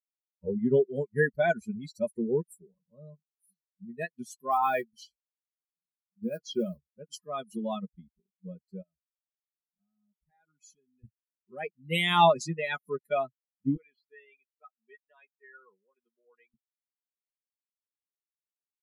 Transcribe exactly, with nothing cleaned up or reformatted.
Oh, you don't want Gary Patterson. He's tough to work for. Well, I mean, that describes that's uh, that describes a lot of people. But uh, Patterson right now is in Africa doing his thing. It's about midnight there or one in the morning.